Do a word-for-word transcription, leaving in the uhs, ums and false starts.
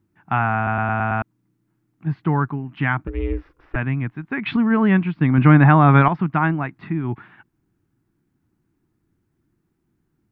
uh, historical Japanese setting. It's it's actually really interesting. I'm enjoying the hell out of it. Also, Dying Light two.